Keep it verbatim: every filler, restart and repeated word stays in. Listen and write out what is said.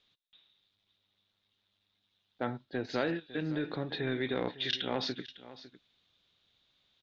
Dank der Seilwinde konnte er wieder auf die Straße gebracht werden.